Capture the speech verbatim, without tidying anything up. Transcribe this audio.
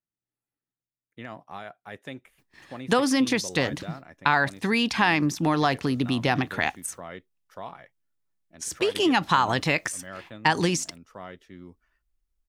You know, I, I think those interested I think are three times more likely to be Democrats. Try, try. And Speaking of politics, Americans at least and try to